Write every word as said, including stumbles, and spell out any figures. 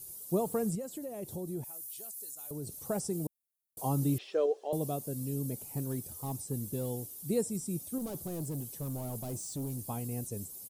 Well, friends, yesterday I told you how just as I was pressing on the show all about the new McHenry Thompson bill, the S E C threw my plans into turmoil by suing Binance and